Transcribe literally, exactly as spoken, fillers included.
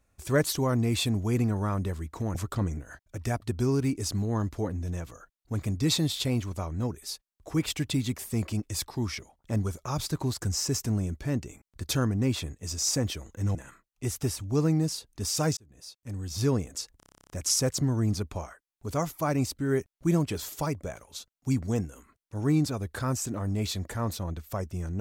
Threats to our nation waiting around every corner. Overcoming her. Adaptability is more important than ever. When conditions change without notice, quick strategic thinking is crucial. And with obstacles consistently impending, determination is essential in them. It's this willingness, decisiveness, and resilience that sets Marines apart. With our fighting spirit, we don't just fight battles, we win them. Marines are the constant our nation counts on to fight the unknown.